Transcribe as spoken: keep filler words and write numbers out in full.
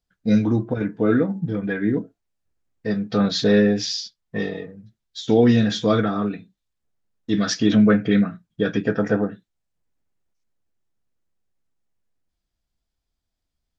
un grupo del pueblo de donde vivo. Entonces, eh, estuvo bien, estuvo agradable y más que hizo un buen clima. ¿Y a ti qué tal te fue?